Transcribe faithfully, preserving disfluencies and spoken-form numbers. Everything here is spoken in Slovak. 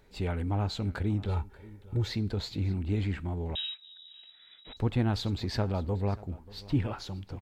Ciale, mala som krídla, musím to stihnúť, Ježiš ma volá. Potená som si sadla do vlaku, stihla som to.